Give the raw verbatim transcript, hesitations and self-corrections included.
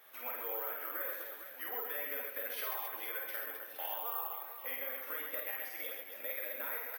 You want to go around your wrist. You are then going to finish off, and you're going to turn the palm up, and you're going to create the X again, and make it a nice